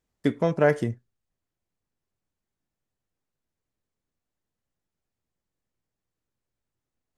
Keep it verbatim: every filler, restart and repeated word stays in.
Tem que comprar aqui.